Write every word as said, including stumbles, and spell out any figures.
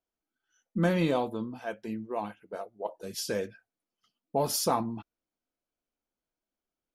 Many of them had been right about what they said, while some